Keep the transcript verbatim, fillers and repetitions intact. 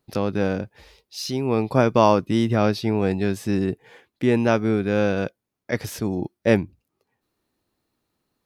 周的新闻快报，第一条新闻就是 B M W 的 X 五 M